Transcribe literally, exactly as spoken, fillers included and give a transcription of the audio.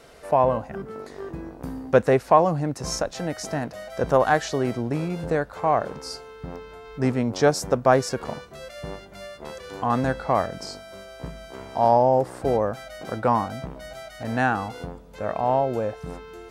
follow him. But they follow him to such an extent that they'll actually leave their cards, leaving just the bicycle on their cards. All four are gone, and now they're all with